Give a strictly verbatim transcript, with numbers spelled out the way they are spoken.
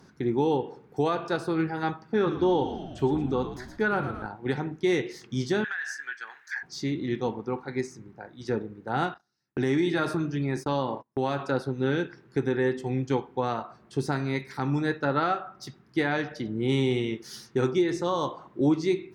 그리고 고아자손을 향한 표현도 조금 더 특별합니다. 우리 함께 이 절 말씀을 좀 같이 읽어보도록 하겠습니다. 이 절입니다. 레위 자손 중에서 고앗 자손을 그들의 종족과 조상의 가문에 따라 집계할지니. 여기에서 오직